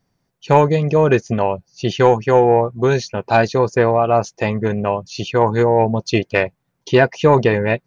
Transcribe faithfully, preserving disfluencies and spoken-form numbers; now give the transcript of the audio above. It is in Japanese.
表現行列の指標表を分子の対称性を表す点群の指標表を用いて、規約表現へ